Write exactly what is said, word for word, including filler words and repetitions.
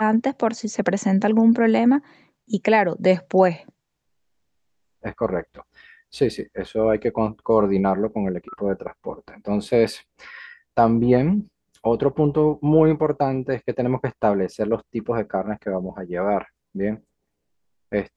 antes por si se presenta algún problema y claro, después. Es correcto. Sí, sí, eso hay que co- coordinarlo con el equipo de transporte. Entonces, también otro punto muy importante es que tenemos que establecer los tipos de carnes que vamos a llevar. Bien,